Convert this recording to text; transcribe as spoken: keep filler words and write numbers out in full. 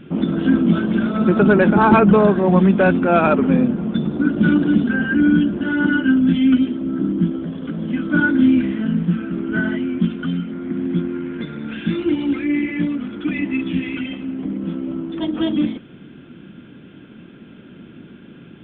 Esto es Alejandro con mamita Carmen.